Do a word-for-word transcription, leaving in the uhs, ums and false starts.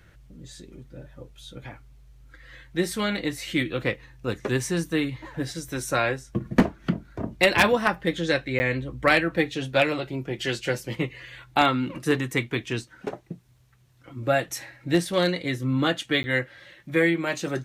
Let me see if that helps. Okay. This one is huge. Okay, look, this is the this is the size. And I will have pictures at the end. Brighter pictures, better looking pictures, trust me. Um, so I did take pictures. But this one is much bigger. Very much of a